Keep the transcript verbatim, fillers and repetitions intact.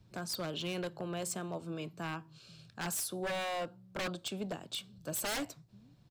na sua agenda, comecem a movimentar a sua produtividade, tá certo?